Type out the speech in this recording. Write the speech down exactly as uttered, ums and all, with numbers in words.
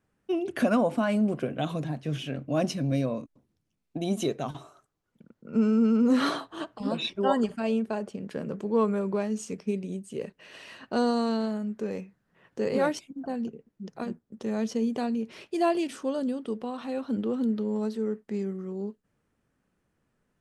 嗯，可能我发音不准，然后他就是完全没有理解到，嗯有点啊，失望。当然你发音发挺准的，不过没有关系，可以理解。嗯，对对，而对，且意大利，而对，而且意大利，意大利除了牛肚包，还有很多很多，就是比如